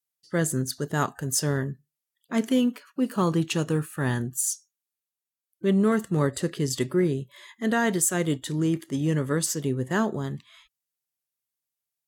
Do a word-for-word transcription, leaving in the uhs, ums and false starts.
presence without concern. I think we called each other friends. When Northmore took his degree, and I decided to leave the university without one,